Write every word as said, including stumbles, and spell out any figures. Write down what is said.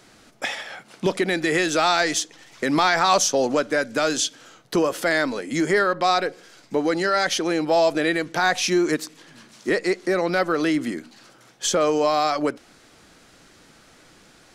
looking into his eyes in my household, what that does to a family. You hear about it, but when you're actually involved and it impacts you, it's, it, it, it'll never leave you. So uh, with